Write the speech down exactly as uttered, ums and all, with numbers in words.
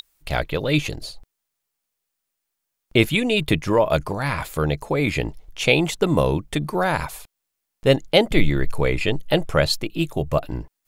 calculations. If you need to draw a graph for an equation, change the mode to Graph. Then enter your equation and press the equal button.